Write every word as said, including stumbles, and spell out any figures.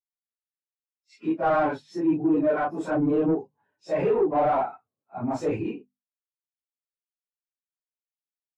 sekitar seribu lima ratusan Nyeru Seheru bara uh, Masehi.